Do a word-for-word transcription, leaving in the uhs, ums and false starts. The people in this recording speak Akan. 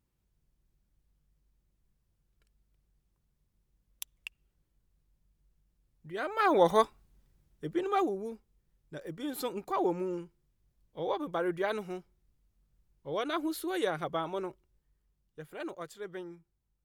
Dua mman wɔ hɔ. Ebinom awuwu, na ebi nso nkwa wɔ mu. Ɔwɔ bebaredua no ho. Ɔwɔ n'ahosuo yɛ ahabammono. Yɛfrɛ no ɔkyereben.